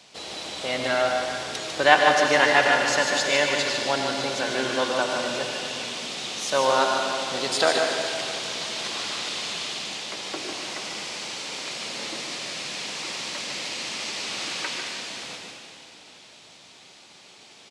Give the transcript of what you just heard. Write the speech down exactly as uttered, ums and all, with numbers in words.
And uh, for that, once again, I have it on a sensor stand, which is one of the things I really love about the Ninja. So uh, we'll get started.